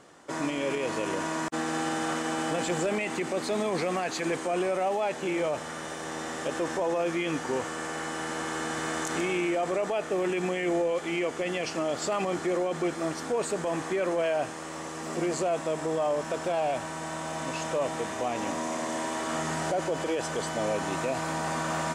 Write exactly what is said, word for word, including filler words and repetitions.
Мы ее резали. Значит, заметьте, пацаны уже начали полировать ее, эту половинку. И обрабатывали мы его, ее, конечно, самым первобытным способом. Первая фреза-то была вот такая, ну что тут баня. Как вот резкость наводить, а?